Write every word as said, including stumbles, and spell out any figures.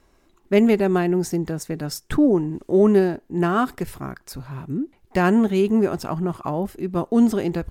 Wenn wir der Meinung sind, dass wir das tun, ohne nachgefragt zu haben, dann regen wir uns auch noch auf über unsere Interpretation